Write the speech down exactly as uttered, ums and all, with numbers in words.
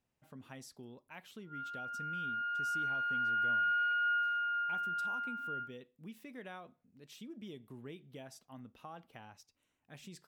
from high school actually reached out to me to see how things are going. After talking for a bit, we figured out that she would be a great guest on the podcast, as she's